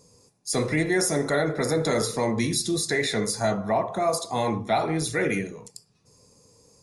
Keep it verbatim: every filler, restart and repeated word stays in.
Some previous and current presenters from these two stations have broadcast on Valleys Radio.